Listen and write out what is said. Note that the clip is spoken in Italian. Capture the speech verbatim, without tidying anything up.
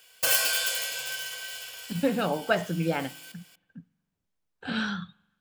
Oh, questo mi viene.